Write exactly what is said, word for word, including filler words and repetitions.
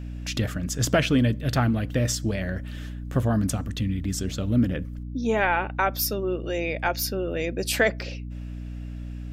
difference, especially in a, a time like this where performance opportunities are so limited. Yeah, absolutely. Absolutely. The trick